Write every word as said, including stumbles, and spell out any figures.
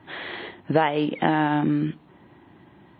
Wij um,